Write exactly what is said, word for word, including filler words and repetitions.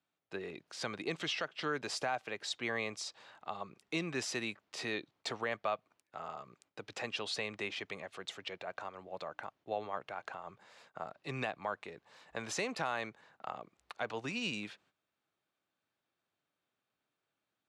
the some of the infrastructure, the staff and experience um, in the city to to ramp up um, the potential same-day shipping efforts for Jet dot com and Walmart dot com uh, in that market. And at the same time, um, I believe